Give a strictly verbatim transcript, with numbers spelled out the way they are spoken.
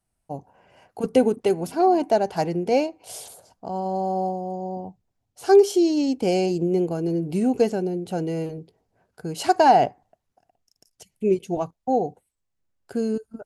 어, 그때그때 그 상황에 따라 다른데, 어, 상시되어 있는 거는 뉴욕에서는 저는 그 샤갈 제품이 좋았고, 그